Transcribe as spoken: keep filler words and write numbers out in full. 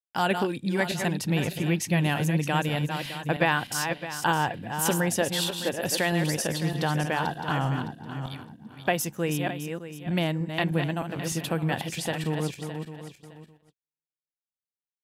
article, you actually sent it to me a few weeks ago now, is in The Guardian about uh, some research that Australian research was done about um, basically men and women, not obviously talking about heterosexual